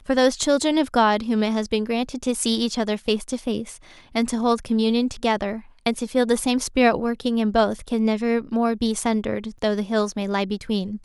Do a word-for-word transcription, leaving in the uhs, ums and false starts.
For those children of God whom it has been granted to see each other face to face, and to hold communion together, and to feel the same Spirit working in both, can never more be sundered, though the hills may lie between.